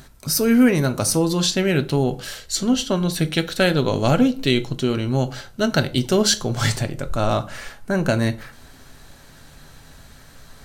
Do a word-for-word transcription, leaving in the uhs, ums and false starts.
そういうふうになんか想像してみると、その人の接客態度が悪いっていうことよりも、なんかね、愛おしく思えたりとか、なんかね、